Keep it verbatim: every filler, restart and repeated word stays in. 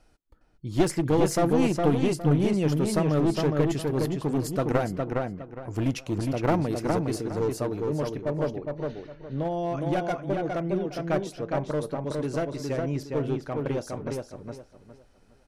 Если голосовые, Если голосовые, то есть мнение, что, что самое лучшее самое качество звука, качество звука в Инстаграме, в, Инстаграме, в личке Инстаграма, если записывать голосовые, вы можете попробовать. попробовать. Но, Но я как понял, там не лучше качество, там просто после записи они используют компрессор. компрессор.